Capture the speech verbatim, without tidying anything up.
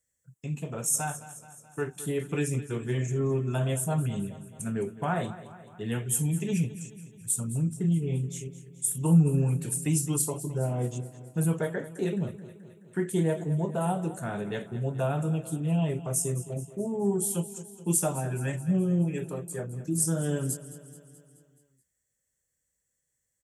Tem que abraçar, porque, por exemplo, eu vejo na minha família, no meu pai, ele é uma pessoa muito inteligente, uma pessoa muito inteligente, estudou muito, fez duas faculdades, mas meu pai é carteiro, mano. Porque ele é acomodado, cara, ele é acomodado naquele, ah, eu passei no concurso, o salário não é ruim, eu tô aqui há muitos anos.